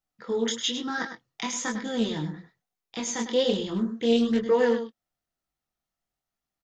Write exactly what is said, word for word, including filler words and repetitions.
called Gema Esagayam, Esagayam being the royal